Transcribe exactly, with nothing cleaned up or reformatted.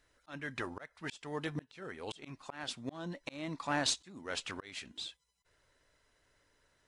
under direct restorative materials in Class one and Class two restorations.